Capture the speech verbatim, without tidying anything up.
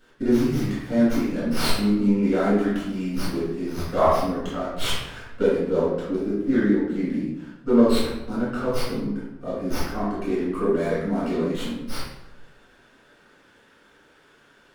It is easy to fancy him sneaking the ivory keys with his gossamer touch, that enveloped with ethereal beauty the most unaccustomed of his complicated chromatic modulations.